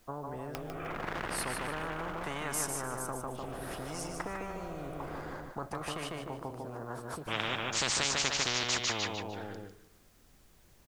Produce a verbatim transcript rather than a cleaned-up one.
Ao mesmo, só pra manter assim a saúde física e manter o shape um pouquinho, né? Você sente que, tipo,